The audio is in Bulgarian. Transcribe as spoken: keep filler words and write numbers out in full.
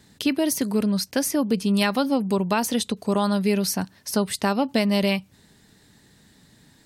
киберсигурността се обединяват в борба срещу коронавируса, съобщава Б Н Р.